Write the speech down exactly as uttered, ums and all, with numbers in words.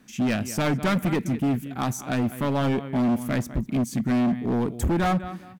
Yeah, so don't forget to give us a follow on Facebook, Instagram or Twitter,